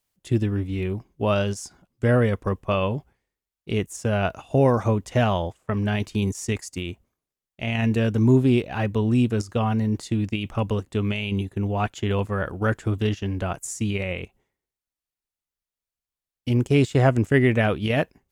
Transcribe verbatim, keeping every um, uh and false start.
to the review was very apropos. It's uh, Horror Hotel from nineteen sixty. And uh, the movie, I believe, has gone into the public domain. You can watch it over at retrovision dot c a. In case you haven't figured it out yet,